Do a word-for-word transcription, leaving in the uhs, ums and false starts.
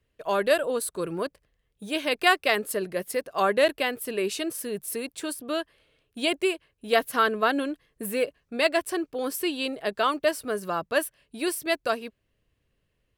Order اوس کوٚرمُت یہِ ہٮ۪کیٛاہ کینسل گٔژھِتھ آرڈر کینسلیشن سۭتۍ سۭتۍ چھُس بہٕ ییٚتہِ یژھان ونُن زِ مےٚ گژھن پۄنٛسہٕ یِنۍ اکاونٹس منٛز واپس یُس مےٚ تۄہہِ۔